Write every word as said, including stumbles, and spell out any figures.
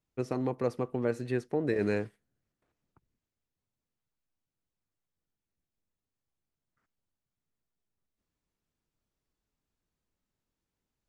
Pensar numa próxima conversa de responder, né?